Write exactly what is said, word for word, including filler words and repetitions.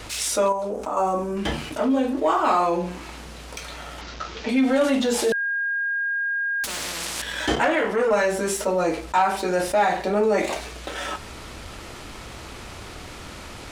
So um, I'm like, wow, he really just. I didn't realize this till like after the fact, and I'm like,